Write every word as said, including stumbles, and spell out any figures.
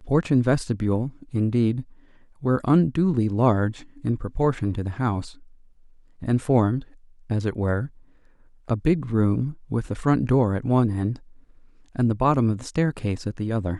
Porch and vestibule, indeed, were unduly large in proportion to the house, and formed, as it were, a big room with the front door at one end, and the bottom of the staircase at the other.